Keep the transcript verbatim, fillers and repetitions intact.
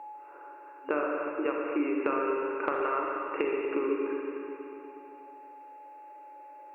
Does yakizakana taste good?